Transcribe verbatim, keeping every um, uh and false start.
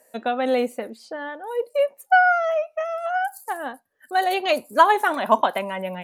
แล้วก็เป็น รีเซปชัน โอ๊ย ดีใจอะ ค่ะ ไม่ แล้วยังไง เล่าให้ฟังหน่อย เขาขอแต่งงานยังไง?